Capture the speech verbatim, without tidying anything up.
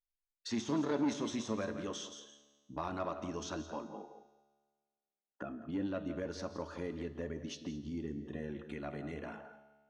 Si son remisos y soberbios, van abatidos al polvo. También la diversa progenie debe distinguir entre el que la venera